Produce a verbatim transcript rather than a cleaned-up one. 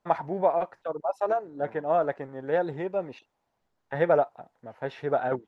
محبوبة أكتر مثلًا، لكن آه، لكن اللي هي الهيبة مش هيبة لأ، ما فيهاش هيبة أوي.